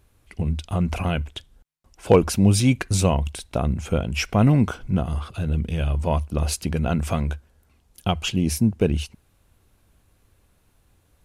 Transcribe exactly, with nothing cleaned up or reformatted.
und antreibt. Volksmusik sorgt dann für Entspannung nach einem eher wortlastigen Anfang. Abschließend berichten